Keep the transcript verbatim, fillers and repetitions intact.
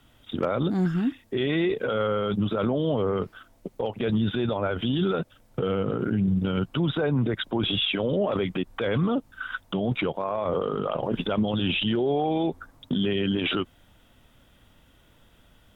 Mmh. Et euh, nous allons euh, organiser dans la ville euh, une douzaine d'expositions avec des thèmes. Donc il y aura euh, alors évidemment les J O, les, les Jeux